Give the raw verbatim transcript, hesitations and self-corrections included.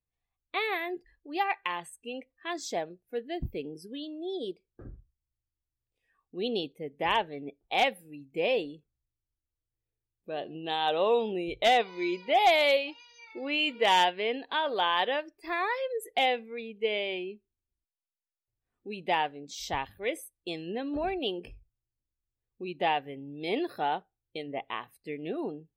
And we are asking Hashem for the things we need. We need to daven every day. But not only every day, we daven a lot of times every day. We daven Shachris in the morning. We daven Mincha in the afternoon.